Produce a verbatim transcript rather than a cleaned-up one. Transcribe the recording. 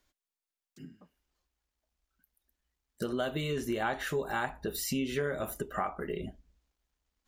The levy is the actual act of seizure of the property.